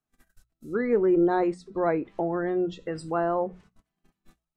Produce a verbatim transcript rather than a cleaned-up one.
Really nice bright orange as well.